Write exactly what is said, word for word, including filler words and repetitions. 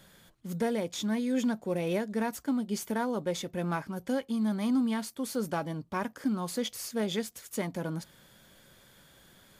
В далечна Южна Корея градска магистрала беше премахната и на нейно място създаден парк, носещ свежест в центъра на